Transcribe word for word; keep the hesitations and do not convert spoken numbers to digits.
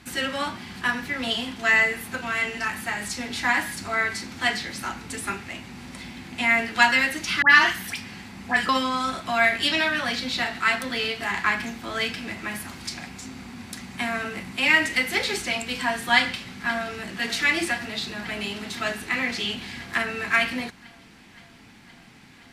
Suitable um, for me was the one that says to entrust or to pledge yourself to something. And whether it's a task, a goal, or even a relationship, I believe that I can fully commit myself to it. Um, and it's interesting because, like um, the Chinese definition of my name, which was energy, um, I can